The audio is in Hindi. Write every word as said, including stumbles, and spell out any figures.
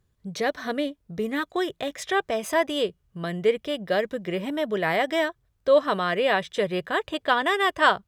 जब हमें बिना कोई एक्स्ट्रा पैसा दिए मंदिर के गर्भगृह में बुलाया गया तो हमारे आश्चर्य का ठिकाना न था।